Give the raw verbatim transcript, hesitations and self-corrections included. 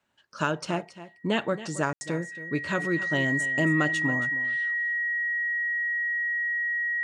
cloud tech, network disaster, recovery plans, and much more.